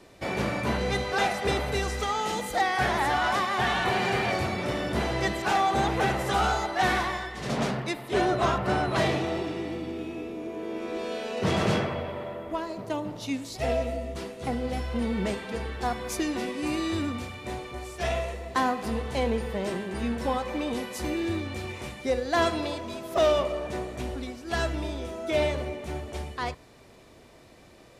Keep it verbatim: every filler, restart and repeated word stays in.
You stay and let me make it up to you. I'll do anything you want me to. You loved me before, please love me again. I